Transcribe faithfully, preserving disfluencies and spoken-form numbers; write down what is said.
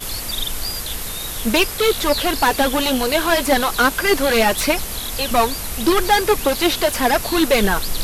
ব্যক্তির চোখের পাতাগুলি মনে হয় যেন আঁকড়ে ধরে আছে এবং দুর্দান্ত প্রচেষ্টা ছাড়া খুলবে না।